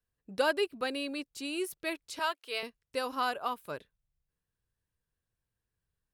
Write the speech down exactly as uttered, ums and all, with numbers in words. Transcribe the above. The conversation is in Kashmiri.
دۄدٕکؠ بَنیمٕتۍ چیٖز پٮ۪ٹھ چھا کینٛہہ تہٚوہار آفر؟